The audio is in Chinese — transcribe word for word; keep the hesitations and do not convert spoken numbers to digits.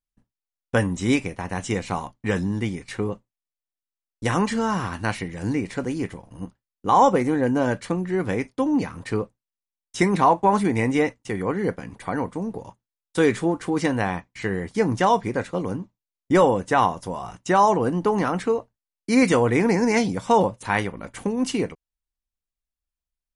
本集给大家介绍人力车。洋车啊，那是人力车的一种，老北京人呢称之为东洋车。清朝光绪年间就由日本传入中国，最初出现的是硬胶皮的车轮，又叫做胶轮东洋车。一九零零年以后才有了充气轮。